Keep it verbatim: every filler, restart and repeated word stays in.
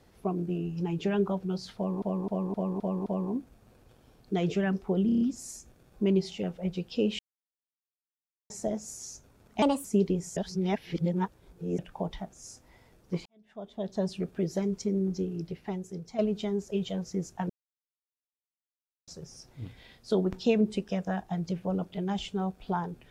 from the Nigerian Governors Forum, Forum, Forum, Forum, Forum, Nigerian Police, Ministry of Education, N S C D S headquarters. The headquarters representing the Defense Intelligence Agencies and mm. So we came together and developed a national plan